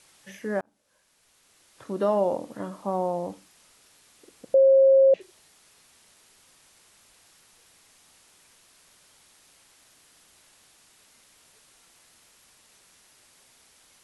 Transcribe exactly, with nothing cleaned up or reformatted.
是土豆，然后